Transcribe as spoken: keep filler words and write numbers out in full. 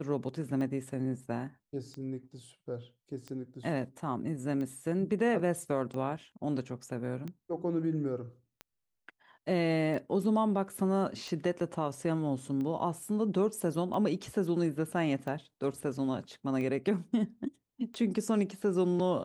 Robot izlemediyseniz de. Kesinlikle süper. Kesinlikle süper. Evet, tamam, izlemişsin. Bir de Westworld var. Onu da çok seviyorum. Yok, onu bilmiyorum. Ee, o zaman bak, sana şiddetle tavsiyem olsun bu. Aslında dört sezon ama iki sezonu izlesen yeter. Dört sezona çıkmana gerek yok. Çünkü son iki sezonunu